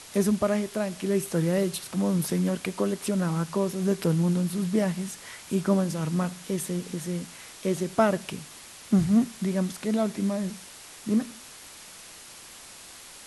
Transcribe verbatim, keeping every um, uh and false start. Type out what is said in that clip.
Es un paraje tranquilo, la historia de hecho es como de un señor que coleccionaba cosas de todo el mundo en sus viajes y comenzó a armar ese, ese, ese parque. Uh-huh. Digamos que la última vez, dime.